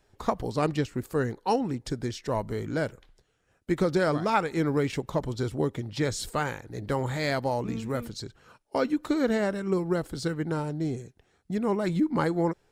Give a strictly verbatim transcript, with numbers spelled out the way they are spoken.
couples. I'm just referring only to this strawberry letter, because there are right. a lot of interracial couples that's working just fine and don't have all these mm-hmm. references. Or you could have that little reference every now and then. You know, like you might want